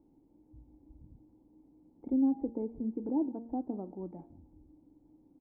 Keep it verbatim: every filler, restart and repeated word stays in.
тринадцатое сентября двадцатого года.